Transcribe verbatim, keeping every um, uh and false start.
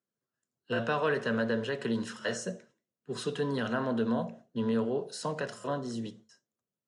La parole est à Madame Jacqueline Fraysse, pour soutenir l'amendement numéro cent quatre-vingt-dix-huit.